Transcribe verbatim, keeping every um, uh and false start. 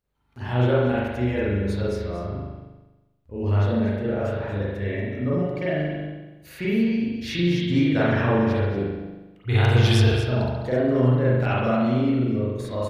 عجبنا كتير المسلسل، وعجبنا كتير آخر حلقتين، إنه ممكن في شيء جديد عم يحاولوا يجربوه بهذا الجزء. كأنه هن تعبانين إنه القصص